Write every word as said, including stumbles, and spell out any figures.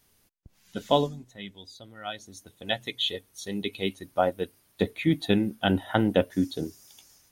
The following table summarizes the phonetic shifts indicated by the dakuten and handaputen.